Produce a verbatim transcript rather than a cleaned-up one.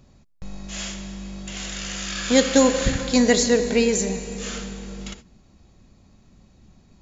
ютуб киндер сюрпризы